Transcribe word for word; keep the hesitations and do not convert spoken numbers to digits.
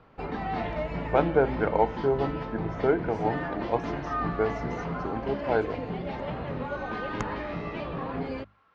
Wann werden wir aufhören, die Bevölkerung in Ossis und Wessis zu unterteilen?